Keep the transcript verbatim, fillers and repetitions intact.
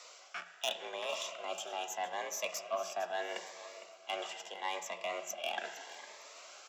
eighth of May nineteen ninety-seven, six oh seven and fifty-nine seconds A M